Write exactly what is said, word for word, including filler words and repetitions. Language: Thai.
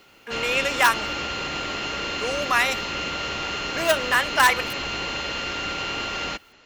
นี้หรือยังรู้ไหมเรื่องนั้นกลายเป็น